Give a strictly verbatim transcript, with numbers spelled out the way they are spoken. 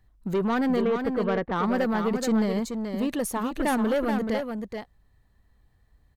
விமான நிலையத்துக்கு வர தாமதமாகிடுச்சுன்னு வீட்டுல சாப்பிடாமலே வந்துட்டேன் வந்துட்டேன்